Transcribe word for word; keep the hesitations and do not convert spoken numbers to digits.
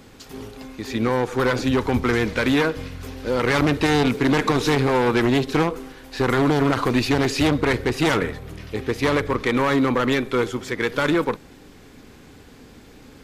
Y si no fuera así, yo complementaría. Eh, realmente el primer Consejo de Ministros se reúne en unas condiciones siempre especiales. Especiales porque no hay nombramiento de subsecretario. Por